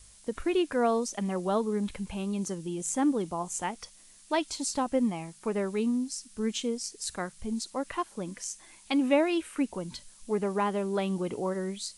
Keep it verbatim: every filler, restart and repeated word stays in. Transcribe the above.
The pretty girls and their well-groomed companions of the assembly ball set liked to stop in there for their rings, brooches, scarf pins, or cuff links, and very frequent were the rather languid orders,